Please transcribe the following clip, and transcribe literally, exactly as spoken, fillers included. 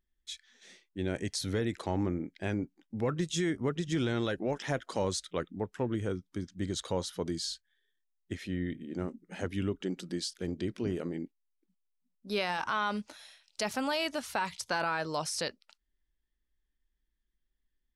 You know, it's very common. And what did you what did you learn? Like, what had caused, like, what probably had the biggest cause for this? If you, you know, have you looked into this thing deeply? I mean, yeah, um, definitely the fact that I lost it